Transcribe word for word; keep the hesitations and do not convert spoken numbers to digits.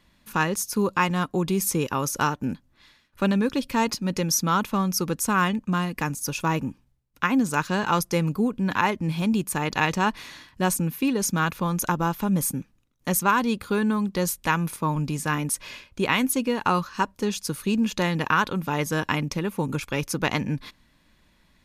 falls zu einer Odyssee ausarten. Von der Möglichkeit, mit dem Smartphone zu bezahlen, mal ganz zu schweigen. Eine Sache aus dem guten alten Handy-Zeitalter lassen viele Smartphones aber vermissen. Es war die Krönung des Dumbphone-Designs, die einzige auch haptisch zufriedenstellende Art und Weise, ein Telefongespräch zu beenden.